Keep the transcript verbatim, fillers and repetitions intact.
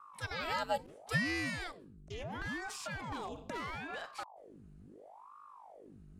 Can I have a dance?